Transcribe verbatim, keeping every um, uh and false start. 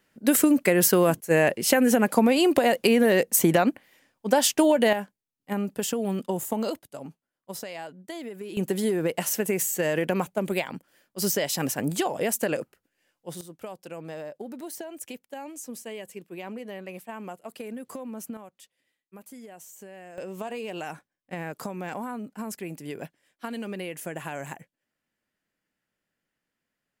Då funkar det så att eh, kändisarna kommer in på ena sidan och där står det en person och fångar upp dem och säger, dig vill vi intervjua vid S V T:s eh, Röda mattan-program. Och så säger kändisen, ja, jag ställer upp. Och så, så pratar de med O B-bussen, skripten, som säger till programledaren längre fram att okej, okay, nu kommer snart Mattias eh, Varela eh, kommer, och han, han ska intervjua. Han är nominerad för det här och det här.